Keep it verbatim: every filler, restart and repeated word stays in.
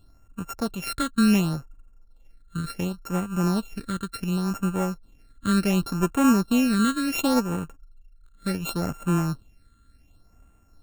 It's got a certain now. You said that when I added to the mountain boy, I'm going to begin with you whenever you say the word. Here's that for now.